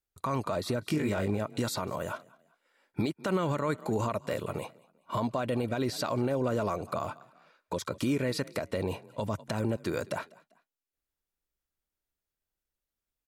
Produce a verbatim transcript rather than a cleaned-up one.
kankaisia kirjaimia ja sanoja. Mittanauha roikkuu harteillani. Hampaideni välissä on neula ja lankaa, koska kiireiset käteni ovat täynnä työtä.